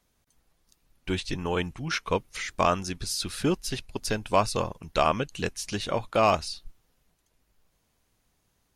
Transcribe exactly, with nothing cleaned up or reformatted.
Durch den neuen Duschkopf sparen Sie bis zu vierzig Prozent Wasser und damit letztlich auch Gas.